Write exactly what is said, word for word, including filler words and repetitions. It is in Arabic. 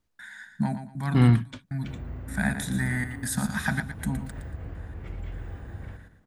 برضه امم. بيموت في قتل ص- حبيبته.